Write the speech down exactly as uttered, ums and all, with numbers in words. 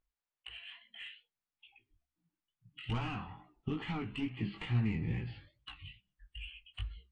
Wow, look how deep this canyon is.